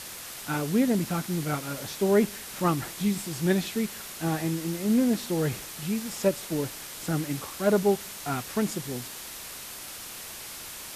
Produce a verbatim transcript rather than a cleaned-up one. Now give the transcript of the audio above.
uh, we're going to be talking about a, a story from Jesus' ministry. Uh, and, and in this story, Jesus sets forth some incredible uh, principles